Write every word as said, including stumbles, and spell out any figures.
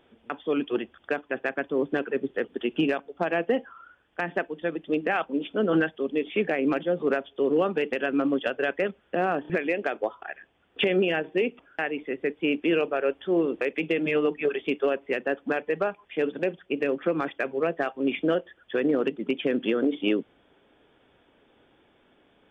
აბსოლუტური გახდა საქართველოს ნაკრების წევრი გიგა ყუფარაძე. განსაკუთრებით მინდა აღნიშნო ნონას ტურნირში გაიმარჯვა ზურაბ სტურუამ, ვეტერანმა მოჭადრაკემ და ძალიან გაგვახარა. ჩემი აზრით არის ესეთი პირობა, რომ თუ ეპიდემიოლოგიური სიტუაცია დაწნარდება, შევძლებთ კიდევ უფრო მასშტაბურად აღნიშნოთ ჩვენი ორი დიდი ჩემპიონის იუბილეი.